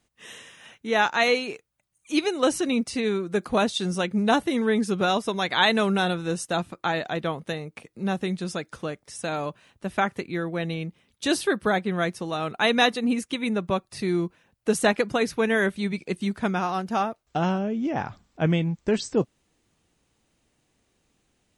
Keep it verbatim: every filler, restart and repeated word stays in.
Yeah, I even listening to the questions, like nothing rings a bell. So I'm like, I know none of this stuff. I, I don't think nothing just like clicked. So the fact that you're winning just for bragging rights alone, I imagine he's giving the book to the second place winner if you if you come out on top. Uh, yeah. I mean, there's still